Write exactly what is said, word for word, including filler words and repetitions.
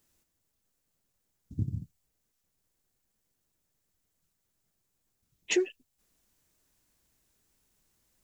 춤,